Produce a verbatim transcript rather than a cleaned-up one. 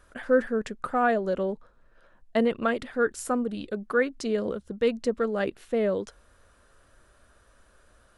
hurt her to cry a little, and it might hurt somebody a great deal if the Big Dipper light failed.